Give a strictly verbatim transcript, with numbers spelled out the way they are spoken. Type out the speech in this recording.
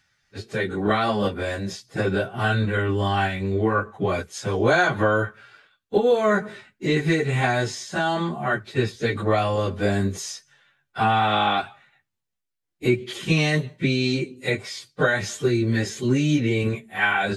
Statistical relevance to the underlying work whatsoever, or if it has some artistic relevance, uh, it can't be expressly misleading as